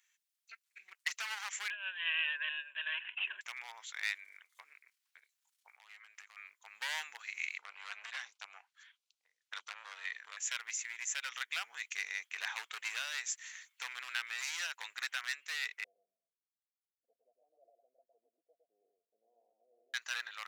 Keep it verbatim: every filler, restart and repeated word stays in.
Estamos afuera de, del, del edificio, estamos en, con, como obviamente con, con bombos y, bueno, y banderas, estamos tratando de, de hacer visibilizar el reclamo y que, que las autoridades tomen una medida concretamente eh, en el